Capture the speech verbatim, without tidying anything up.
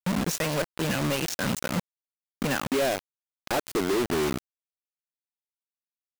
the same with, you know, Masons and, you know. Yeah, absolutely.